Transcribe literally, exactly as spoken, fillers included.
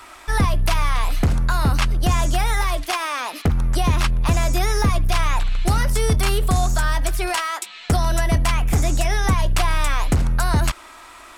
Like that, uh, yeah, I get it like that. Yeah, and I did it like that. One, two, three, four, five, it's a wrap. Go and run it back, cause I get it like that. Uh.